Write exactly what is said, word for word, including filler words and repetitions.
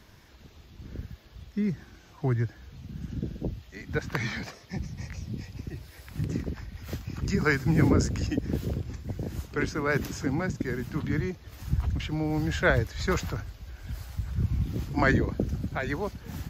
И ходит. И достает. Делает мне мозги. Присылает смс, говорит, убери. В общем, ему мешает все, что мое. А его